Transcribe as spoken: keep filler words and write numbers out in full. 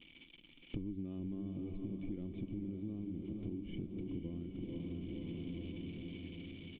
To známá a vlastně otvírám se tomu neznámý. To už je taková, jako